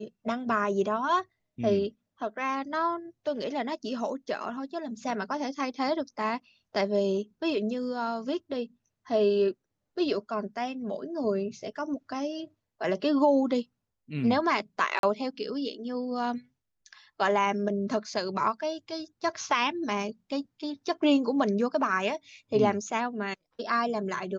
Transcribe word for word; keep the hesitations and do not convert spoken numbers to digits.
đăng bài gì đó á, Ừ. thì thật ra nó tôi nghĩ là nó chỉ hỗ trợ thôi chứ làm sao mà có thể thay thế được ta. Tại vì ví dụ như ờ, viết đi thì ví dụ content mỗi người sẽ có một cái gọi là cái gu đi. Ừ. Nếu mà tạo theo kiểu dạng như um, gọi là mình thật sự bỏ cái cái chất xám mà cái cái chất riêng của mình vô cái bài á thì Ừ. làm sao mà a i làm lại được